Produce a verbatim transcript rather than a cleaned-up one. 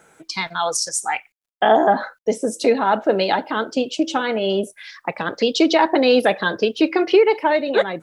ten, I was just like, ugh, this is too hard for me. I can't teach you Chinese. I can't teach you Japanese. I can't teach you computer coding. And I